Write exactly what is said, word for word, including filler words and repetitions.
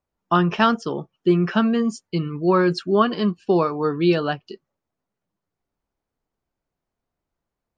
On council, the incumbents in wards one and four were re-elected.